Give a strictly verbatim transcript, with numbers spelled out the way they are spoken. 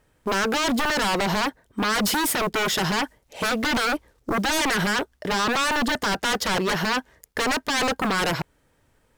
नागार्जुनरावः, माझी सन्तोषः, हेग्गडे, उदयनः, रामानुजताताचार्यः, कनपालकुमारः।